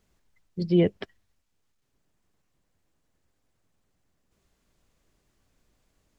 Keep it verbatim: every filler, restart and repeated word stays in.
مش ديت.